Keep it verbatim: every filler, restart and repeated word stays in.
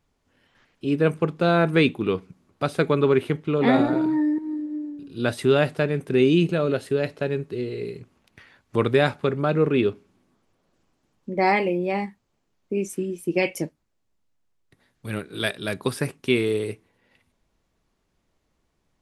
y transportar vehículos. Pasa cuando, por ejemplo, la, Ah, las ciudades están entre islas o las ciudades están en- eh, bordeadas por mar o río. dale, ya. Sí, sí, sí, cacho. Bueno, la, la cosa es que